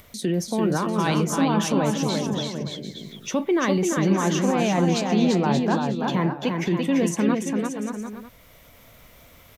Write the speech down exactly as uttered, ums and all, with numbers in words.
Bir süre sonra ailesi Varşova'ya taşınır. Chopin ailesinin Varşova'ya yerleştiği yıllarda kentte kültür ve sanat